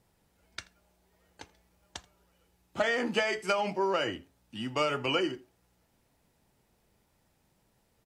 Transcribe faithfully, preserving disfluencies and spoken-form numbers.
Pancakes on parade. You better believe it.